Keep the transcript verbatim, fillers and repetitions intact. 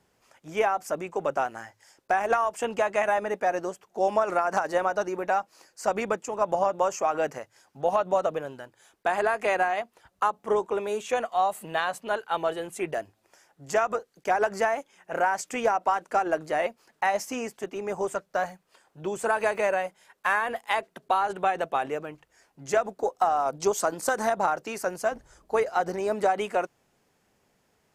ये आप सभी को बताना है। पहला ऑप्शन क्या कह रहा है मेरे प्यारे दोस्त? कोमल राधा, जय माता दी बेटा, सभी बच्चों का बहुत बहुत स्वागत है, बहुत बहुत अभिनंदन। पहला कह रहा है अ proclamation of national emergency done. जब क्या लग जाए? राष्ट्रीय आपातकाल लग जाए, ऐसी स्थिति में हो सकता है। दूसरा क्या कह रहा है? An act passed by the parliament. जब को, आ, जो संसद है, भारतीय संसद, कोई अधिनियम जारी कर